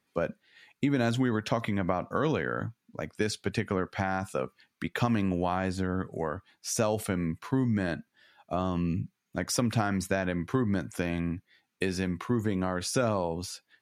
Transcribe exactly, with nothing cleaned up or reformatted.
But even as we were talking about earlier, like this particular path of becoming wiser or self-improvement, um, like sometimes that improvement thing is improving ourselves